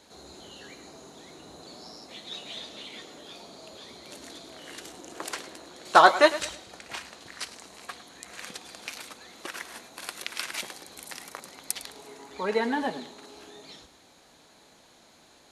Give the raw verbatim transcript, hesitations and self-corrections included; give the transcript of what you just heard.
තාත්තේ කොහෙද යන්නද?